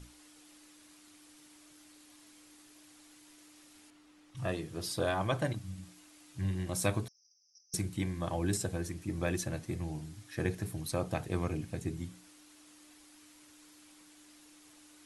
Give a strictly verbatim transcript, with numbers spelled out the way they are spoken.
ايوه بس عامة يعني. مم، بس انا كنت ريسنج تيم او لسه في ريسنج تيم بقالي سنتين، وشاركت في المسابقة بتاعت ايفر اللي فاتت دي.